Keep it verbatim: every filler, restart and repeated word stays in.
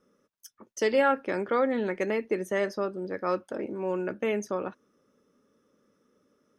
Tsöliaakia on krooniline geneetilise eelsoodumusega autoimmuunne peensoolehaigus.